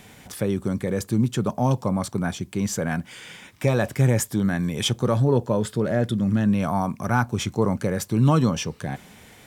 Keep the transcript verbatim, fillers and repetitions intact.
fejükön keresztül, micsoda alkalmazkodási kényszeren kellett keresztül menni, és akkor a holokausztól el tudunk menni a, a Rákosi koron keresztül nagyon sokáig.